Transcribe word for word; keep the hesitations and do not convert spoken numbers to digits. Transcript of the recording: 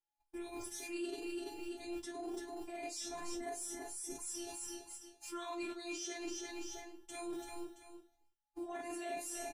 From relation, what is it?